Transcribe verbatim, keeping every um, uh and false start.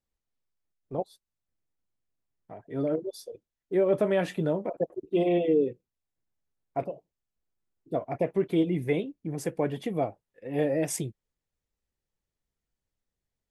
Não, ah, eu, eu não sei. Eu, eu também acho que não, até porque. Até, não, até porque ele vem e você pode ativar. É, é assim.